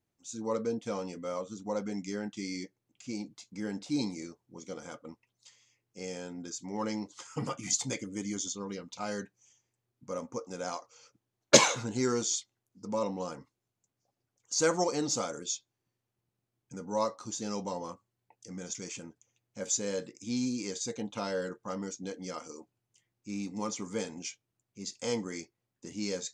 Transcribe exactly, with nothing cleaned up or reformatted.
This is what I've been telling you about. This is what I've been guarantee, guaranteeing you was going to happen. And this morning, I'm not used to making videos this early. I'm tired, but I'm putting it out. And here is the bottom line. Several insiders in the Barack Hussein Obama administration have said he is sick and tired of Prime Minister Netanyahu. He wants revenge. He's angry that he has